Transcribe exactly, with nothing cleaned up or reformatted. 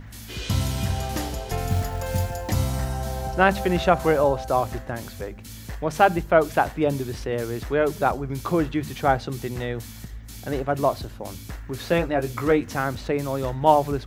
It's nice to finish off where it all started, thanks Vic. Well, sadly folks, that's the end of the series. We hope that we've encouraged you to try something new and that you've had lots of fun. We've certainly had a great time seeing all your marvellous